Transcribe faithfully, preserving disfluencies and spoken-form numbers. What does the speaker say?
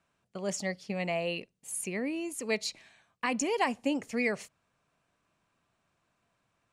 the listener Q and A series, which I did, I think, three or four